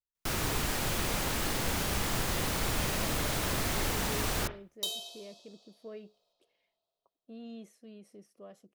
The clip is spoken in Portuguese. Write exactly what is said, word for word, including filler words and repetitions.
Porque aquilo que foi isso, isso, isso. Tu acha